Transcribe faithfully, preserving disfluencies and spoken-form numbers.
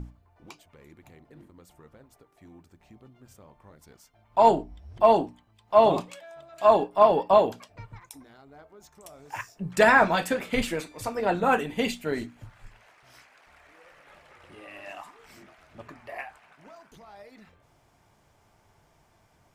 which bay became infamous for events that fueled the Cuban Missile Crisis. Oh, oh, oh, oh, oh, oh. Now that was close. Damn, I took history. It's something I learned in history. Yeah, look at that. Well played.